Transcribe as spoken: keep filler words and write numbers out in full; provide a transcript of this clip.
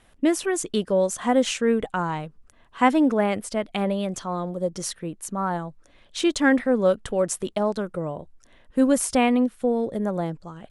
Misra's Eagles had a shrewd eye. Having glanced at Annie and Tom with a discreet smile, she turned her look towards the elder girl, who was standing full in the lamplight.